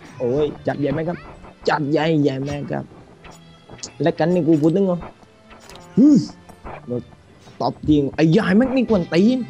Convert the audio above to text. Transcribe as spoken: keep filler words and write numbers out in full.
โอ้ยจัดใหญ่ไหมครับจัดใหญ่ใหญ่ไหมครับและกันนี่กูพูดนึงเหรอตบจริงไอ้ใหญ่แม่งนี่กวนตีน